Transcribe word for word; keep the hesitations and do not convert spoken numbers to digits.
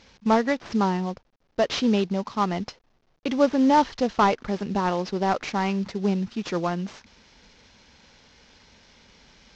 Margaret smiled, but she made no comment. It was enough to fight present battles without trying to win future ones.